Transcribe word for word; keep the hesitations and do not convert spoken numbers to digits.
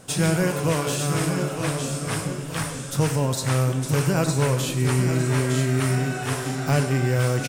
شرق باشم تو واسم پدر باشی علی